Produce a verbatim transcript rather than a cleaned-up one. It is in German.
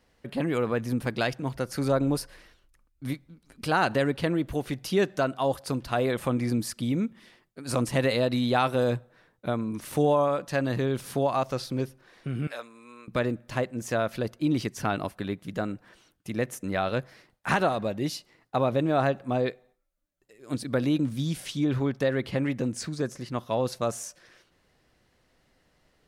Henry oder bei diesem Vergleich noch dazu sagen muss, wie, klar, Derrick Henry profitiert dann auch zum Teil von diesem Scheme, sonst hätte er die Jahre ähm, vor Tannehill, vor Arthur Smith mhm. ähm, bei den Titans ja vielleicht ähnliche Zahlen aufgelegt wie dann die letzten Jahre. Hat er aber nicht. Aber wenn wir halt mal uns überlegen, wie viel holt Derrick Henry dann zusätzlich noch raus, was